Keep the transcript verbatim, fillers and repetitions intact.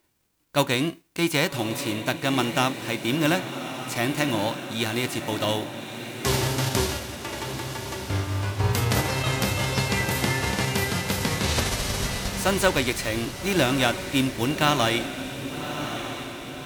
究竟記者同前特嘅問答係點嘅呢？請聽我以下呢一節報導。新州嘅疫情呢兩日變本加厲。